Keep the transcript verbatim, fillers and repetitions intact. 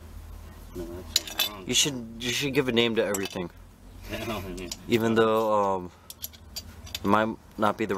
No, that's wrong. You should you should give a name to everything. Even though um, it might not be the